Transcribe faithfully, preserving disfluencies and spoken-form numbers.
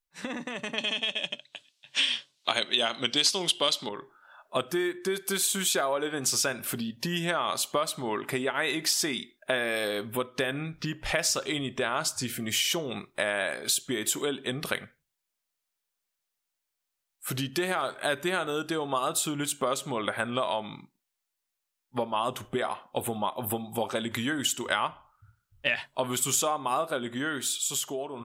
Ej, ja, men det er sådan nogle spørgsmål. Og det, det, det synes jeg jo er lidt interessant, fordi de her spørgsmål kan jeg ikke se, øh, hvordan de passer ind i deres definition af spirituel ændring. Fordi det her, at det her nede, det er jo meget tydeligt spørgsmål, der handler om, hvor meget du beder, og hvor, og hvor, hvor religiøs du er. Ja. Og hvis du så er meget religiøs, så scorer du en